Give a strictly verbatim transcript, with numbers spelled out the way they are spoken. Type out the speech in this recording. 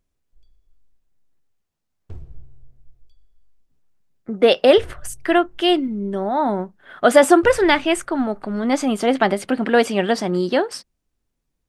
De elfos, creo que no. O sea, son personajes como comunes en historias fantásticas, por ejemplo, El Señor de los Anillos.